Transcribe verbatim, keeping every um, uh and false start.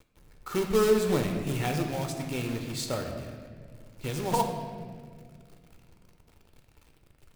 Cooper is winning. He hasn't lost a game that he started yet. He hasn't lost. Oh.